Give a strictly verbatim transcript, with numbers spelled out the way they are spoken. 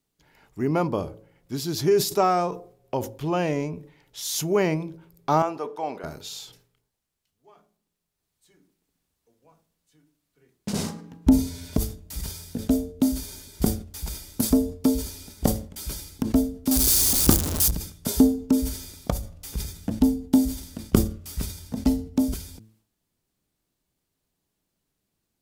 Remember, this is his style of playing swing on the congas. One, two, one, two, three.